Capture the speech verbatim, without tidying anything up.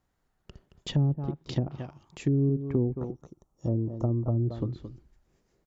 Cha Tik Kyak, Chew Joo Chiat and Tan Ban Soon